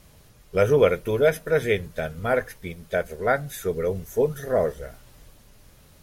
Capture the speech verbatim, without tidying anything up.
Les obertures presenten marcs pintats blancs sobre un fons rosa.